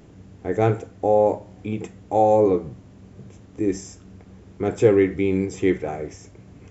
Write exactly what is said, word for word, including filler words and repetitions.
I can't all eat all of this matcha red bean shaved ice